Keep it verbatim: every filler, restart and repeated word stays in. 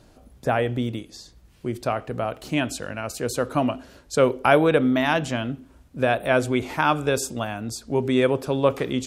diabetes. We've talked about cancer and osteosarcoma. So I would imagine that as we have this lens, we'll be able to look at each